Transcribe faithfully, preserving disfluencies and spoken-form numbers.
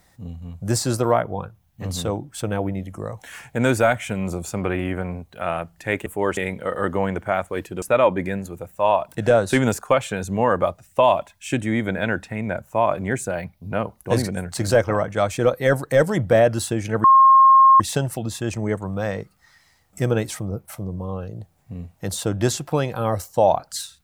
mm-hmm. this is the right one. And mm-hmm. so so now we need to grow. And those actions of somebody even uh, taking, forcing, or, or going the pathway to, that all begins with a thought. It does. So even this question is more about the thought. Should you even entertain that thought? And you're saying, no, don't that's, even entertain. That's exactly right, Josh. You know, every, every bad decision, every, every sinful decision we ever make emanates from the from the mind. Mm. And so disciplining our thoughts